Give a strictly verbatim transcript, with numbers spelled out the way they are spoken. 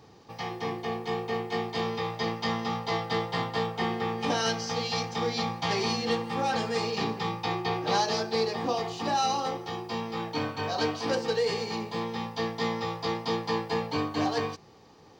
Can't see three feet in front of me, and I don't need a cold shower. Electricity.